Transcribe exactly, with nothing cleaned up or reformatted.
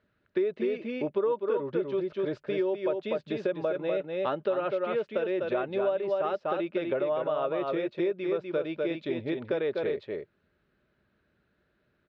તેથી ઉપરોક્ત રૂઢિચુસ્ત ખ્રિસ્તીઓ પચીસ ડિસેમ્બરને આંતરરાષ્ટ્રીય સ્તરે જાન્યુઆરી સાત તરીકે ગણવામાં આવે છે તે દિવસ તરીકે ચિહ્નિત કરે છે.